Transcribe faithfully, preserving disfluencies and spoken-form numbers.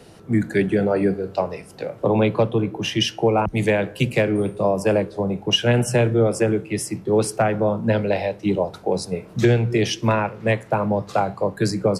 működjön a jövő tanévtől. A Római Katolikus Iskolán, mivel kikerült az elektronikus rendszerből, az előkészítő osztályban nem lehet iratkozni. Döntést már megtámadták a közigazgatás